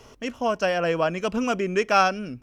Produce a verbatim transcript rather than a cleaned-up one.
ไม่พอใจอะไรวะนี่ก็เพิ่งมาบินด้วยกัน